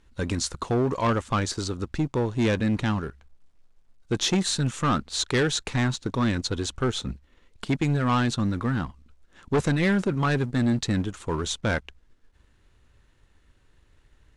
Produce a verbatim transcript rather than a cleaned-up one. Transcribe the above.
against the cold artifices of the people he had encountered. The chiefs in front scarce cast a glance at his person, keeping their eyes on the ground, with an air that might have been intended for respect.